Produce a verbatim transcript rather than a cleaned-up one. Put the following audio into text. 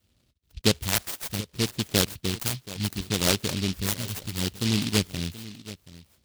Der Papst starb kurze Zeit später, möglicherweise an den Folgen des gewaltsamen Überfalls.